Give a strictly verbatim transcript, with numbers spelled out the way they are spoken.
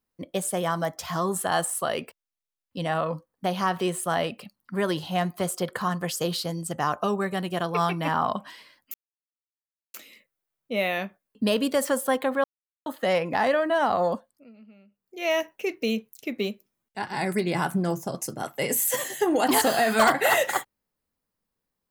Isayama tells us, like, you know, they have these like really ham-fisted conversations about, oh, we're going to get along now. Yeah. Maybe this was like a real thing. I don't know. Mm-hmm. Yeah, could be. Could be. I really have no thoughts about this whatsoever.